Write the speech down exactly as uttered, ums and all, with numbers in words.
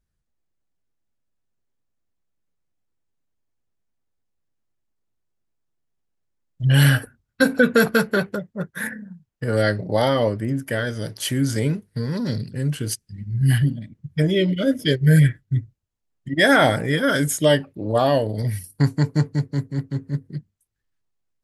You're like, wow, these guys are choosing. Hmm, interesting. Can you imagine? Yeah, yeah, it's like, wow.